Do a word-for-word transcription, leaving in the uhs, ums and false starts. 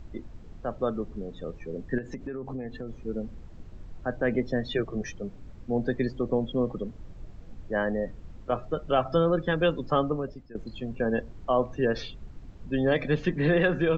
kitaplar da okumaya çalışıyorum. Klasikleri okumaya çalışıyorum. Hatta geçen şey okumuştum. Monte Cristo Kontu'nu okudum. Yani rafta, raftan alırken biraz utandım açıkçası. Çünkü hani altı yaş dünya klasikleri yazıyor.